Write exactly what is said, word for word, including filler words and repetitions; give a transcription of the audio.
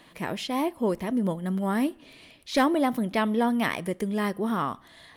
khảo sát hồi tháng mười một năm ngoái. sáu mươi lăm phần trăm lo ngại về tương lai của họ.